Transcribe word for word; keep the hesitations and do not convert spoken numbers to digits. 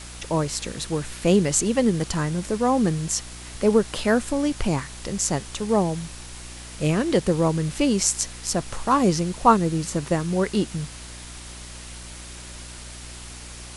Oysters were famous even in the time of the Romans. They were carefully packed and sent to Rome. And at the Roman feasts, surprising quantities of them were eaten.